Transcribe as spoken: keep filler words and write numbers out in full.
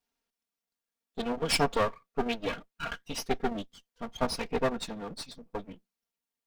De nombreux chanteurs, comédiens, artistes comiques, tant français qu'internationaux s'y sont produits.